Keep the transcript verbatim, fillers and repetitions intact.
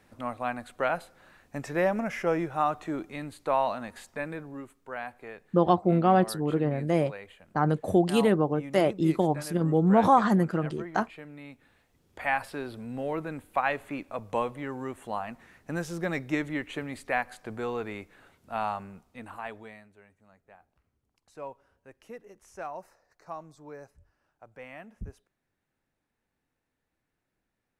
Northline Express, and today I'm going to show you how to install an extended roof bracket. 너가 공감할지 모르겠는데 나는 고기를 먹을 때 이거 없으면 못 먹어 하는 그런 게 있다. Passes more than five feet above your roof line, and this is going to give your chimney stack stability um, in high winds or anything like that. So the kit itself comes with a band. This